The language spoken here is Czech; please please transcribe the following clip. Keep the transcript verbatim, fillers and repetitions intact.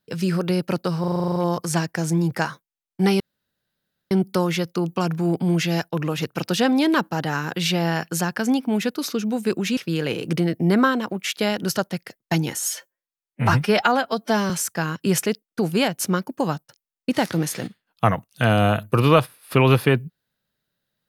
výhody pro toho zákazníka. Nejen to, že tu platbu může odložit, protože mně napadá, že zákazník může tu službu využít chvíli, kdy nemá na účtě dostatek peněz. Mm-hmm. Pak je ale otázka, jestli tu věc má kupovat. Víte, jak to myslím? Ano. E, proto ta filozofie